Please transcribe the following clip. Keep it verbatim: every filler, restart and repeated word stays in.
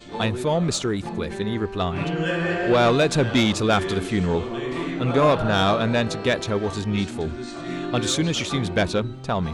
I informed Mister Heathcliff, and he replied, "Well, let her be till after the funeral, and go up now and then to get her what is needful, and as soon as she seems better, tell me."